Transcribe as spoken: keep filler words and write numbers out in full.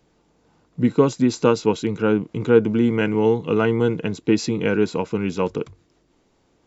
because this task was incred incredibly manual alignment and spacing errors often resulted